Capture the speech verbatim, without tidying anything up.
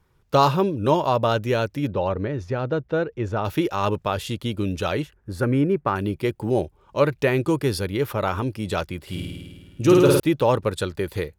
ताहम नौआबादियाती दौर में ज़्यादातर इज़ाफ़ी आबपाशी की गुंजाइश ज़मीनी पानी के कुओं और टैंकों के ज़रिए फ़राहम की जाती थी, जो दस्ती तौर पर चलते थे।